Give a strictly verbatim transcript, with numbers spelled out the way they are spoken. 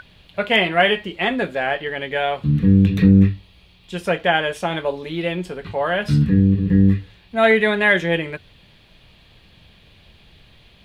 Okay, and right at the end of that, you're going to go just like that as kind of a lead into the chorus. And all you're doing there is you're hitting the